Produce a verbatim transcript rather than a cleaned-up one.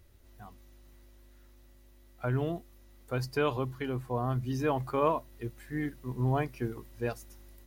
Allons, Pasteur, reprit le forain, visez encore, et plus loin que Werst.